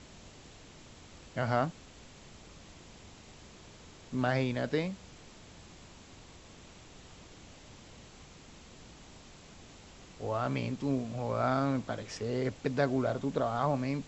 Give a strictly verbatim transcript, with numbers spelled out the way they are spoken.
Ajá, imagínate. Joda, men, tú, joda, me parece espectacular tu trabajo, men.